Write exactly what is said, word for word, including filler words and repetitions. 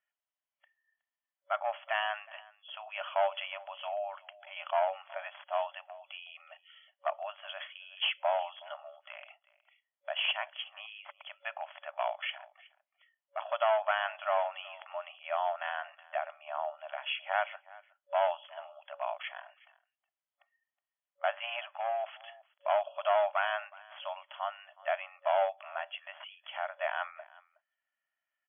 و گفتند سوی خواجه بزرگ پیغام فرستاده بودیم و عذر خویش باز نموده و شکی نیست که بگفته باشد و خداوند را نیز منهیانند در میان لشکر باز نموده باشند. وزیر گفت با خداوند سلطان در این باب مجلسی کرده ام